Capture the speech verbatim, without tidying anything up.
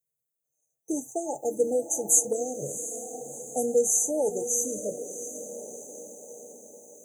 He thought of the merchant's daughter, and was sure that she had